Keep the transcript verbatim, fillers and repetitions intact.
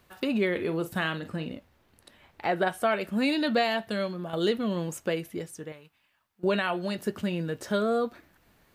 figured it was time to clean it. As I started cleaning the bathroom in my living room space yesterday, when I went to clean the tub,